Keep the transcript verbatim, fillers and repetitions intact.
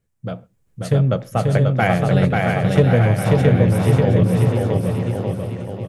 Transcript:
แบบเช่นแบบสัตว์แปลกๆอะไรแปลกๆเช่นไดโนเสาร์เช่นไดโนเสาร์